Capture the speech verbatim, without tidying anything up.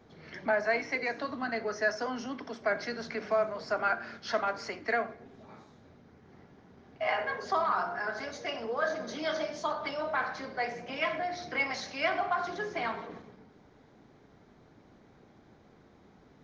Mas aí seria toda uma negociação junto com os partidos que formam o chama- chamado Centrão? É, não só. A gente tem, hoje em dia, a gente só tem o partido da esquerda, extrema esquerda, ou o partido de centro.